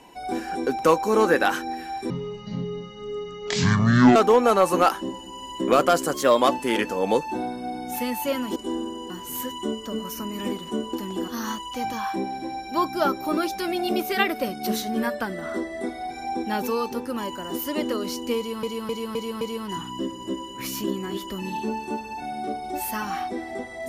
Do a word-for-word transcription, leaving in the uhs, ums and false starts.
ところでだ。君はどんな謎が私たちを待っていると思う？先生の瞳がスッと細められる瞳が。ああ、出た。僕はこの瞳に見せられて助手になったんだ。謎を解く前から全てを知っているような不思議な瞳。さあ